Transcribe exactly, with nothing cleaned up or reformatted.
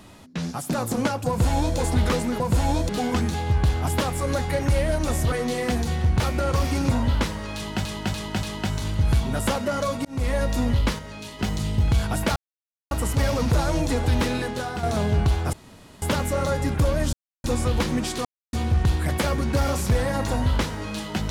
Остаться на плаву после грозных плаву бурь, остаться на коне на своей, а дороги нет, назад дороги нету. Остаться смелым там, где ты не летал, остаться ради той, что зовут мечтой, хотя бы до рассвета.